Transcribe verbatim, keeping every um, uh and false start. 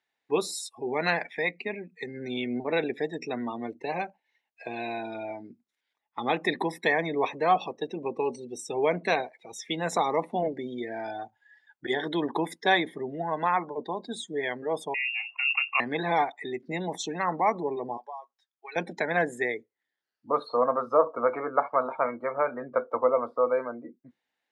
بُص، هو أنا فاكر إني المرّة اللي فاتت لمّا عملتها آمم، عملت الكفتة يعني لوحدها وحطيت البطاطس، بس هو أنت أصل في ناس أعرفهم بي بياخدوا الكفتة يفرموها مع البطاطس ويعملوها صوابع، تعملها الاتنين مفصولين عن بعض والّا مع بعض، والّا أنت بتعملها إزاي؟ بُص، هو أنا بالضبط باجيب اللحمة اللي إحنا بنجيبها اللي أنت بتاكلها مسلوقة دايمًا دي